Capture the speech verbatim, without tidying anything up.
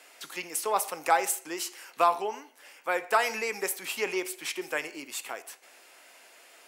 zu kriegen, ist sowas von geistlich. Warum? Weil dein Leben, das du hier lebst, bestimmt deine Ewigkeit.